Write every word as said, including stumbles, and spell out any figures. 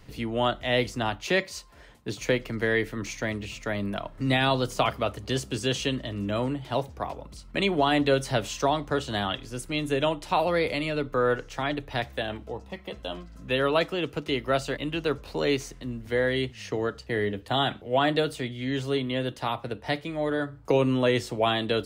If you want eggs, not chicks, this trait can vary from strain to strain though. Now let's talk about the disposition and known health problems. Many Wyandottes have strong personalities. This means they don't tolerate any other bird trying to peck them or pick at them. They are likely to put the aggressor into their place in very short period of time. Wyandottes are usually near the top of the pecking order. Golden Lace Wyandottes